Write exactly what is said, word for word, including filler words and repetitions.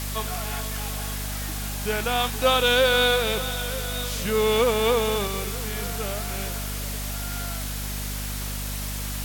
دلم داره شور